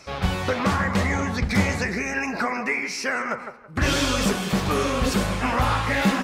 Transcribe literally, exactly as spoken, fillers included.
But my music is a healing condition. Blues, blues, rock and